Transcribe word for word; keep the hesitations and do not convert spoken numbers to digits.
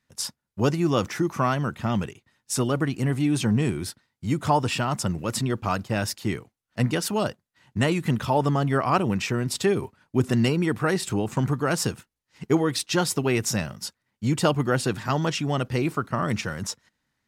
Whether you love true crime or comedy, celebrity interviews or news, you call the shots on what's in your podcast queue. And guess what? Now you can call them on your auto insurance too with the Name Your Price tool from Progressive. It works just the way it sounds. You tell Progressive how much you want to pay for car insurance,